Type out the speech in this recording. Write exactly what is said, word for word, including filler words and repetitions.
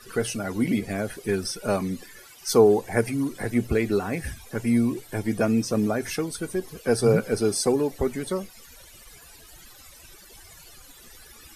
the question I really have is, um, so have you have you played live? Have you have you done some live shows with it as a mm-hmm. as a solo producer?